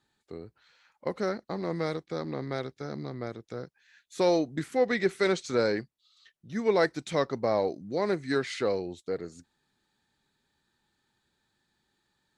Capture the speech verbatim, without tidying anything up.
But okay, I'm not mad at that. I'm not mad at that. I'm not mad at that. So before we get finished today, you would like to talk about one of your shows that is